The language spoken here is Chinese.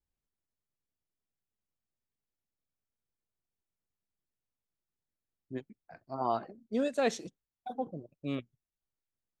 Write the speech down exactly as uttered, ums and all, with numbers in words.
明白啊，因为在学，他不可能，嗯。